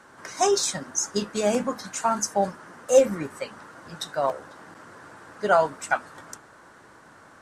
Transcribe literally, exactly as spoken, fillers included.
patience, he'd be able to transform everything into gold. Good old Trump.